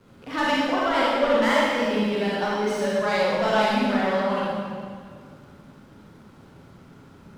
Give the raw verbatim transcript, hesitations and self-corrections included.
having thought I had automatically been given a list of Braille, but I knew Braille.